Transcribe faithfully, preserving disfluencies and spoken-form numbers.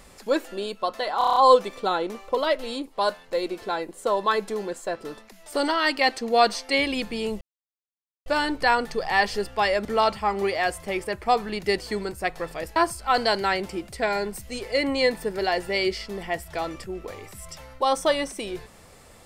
with me, but they all decline. Politely, but they decline. So my doom is settled. So now I get to watch Delhi being burned down to ashes by blood-hungry Aztecs that probably did human sacrifice. Just under ninety turns, the Indian civilization has gone to waste. Well, so you see,